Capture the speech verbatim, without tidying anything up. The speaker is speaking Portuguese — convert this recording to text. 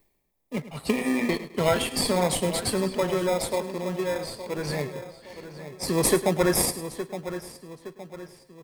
Porque eu acho que são assuntos que você não pode olhar só por onde é, por exemplo. Se você compara esse, se você compara esse, se você compara esse,